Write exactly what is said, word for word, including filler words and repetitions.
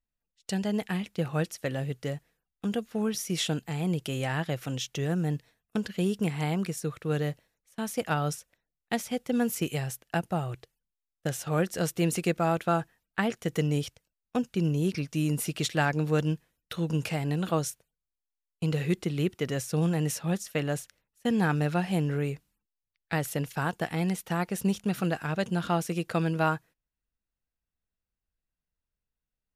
stand eine alte Holzfällerhütte, und obwohl sie schon einige Jahre von Stürmen und Regen heimgesucht wurde, sah sie aus, als hätte man sie erst erbaut. Das Holz, aus dem sie gebaut war, alterte nicht, und die Nägel, die in sie geschlagen wurden, trugen keinen Rost. In der Hütte lebte der Sohn eines Holzfällers, sein Name war Henry. Als sein Vater eines Tages nicht mehr von der Arbeit nach Hause gekommen war,